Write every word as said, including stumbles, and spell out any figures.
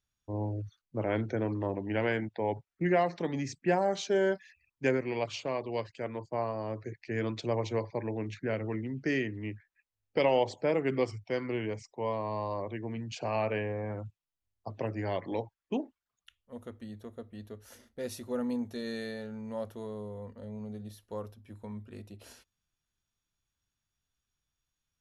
No, veramente non, no, non mi lamento. Più che altro mi dispiace di averlo lasciato qualche anno fa perché non ce la facevo a farlo conciliare con gli impegni, però spero che da settembre riesco a ricominciare a praticarlo. Tu? Ho capito, ho capito. Beh, sicuramente il nuoto è uno degli sport più completi.